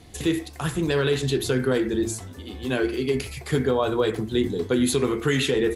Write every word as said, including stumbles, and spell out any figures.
fifty, I think their relationship's so great that it's, you know, it, it could go either way completely, but you sort of appreciate it